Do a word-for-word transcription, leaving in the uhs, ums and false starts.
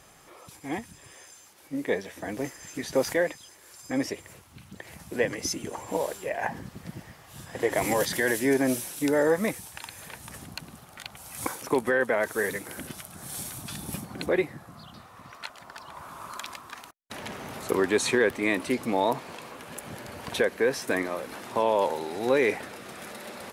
Alright? You guys are friendly. You still scared? Let me see. Let me see you. Oh yeah. I think I'm more scared of you than you are of me. Let's go bareback riding. Buddy. So we're just here at the antique mall. Check this thing out. Holy.